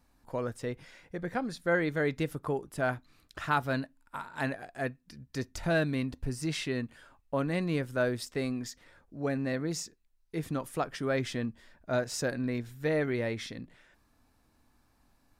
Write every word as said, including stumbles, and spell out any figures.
quality, it becomes very, very difficult to have an, an a determined position on any of those things when there is, if not fluctuation, uh, certainly variation.